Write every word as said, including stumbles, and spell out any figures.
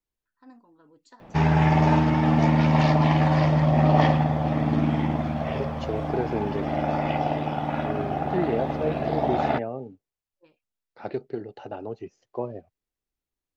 하는 건가? 못 찾지? 그렇죠. 그래서 이제 그 호텔 예약 사이트를 보시면 네. 가격별로 다 나눠져 있을 거예요.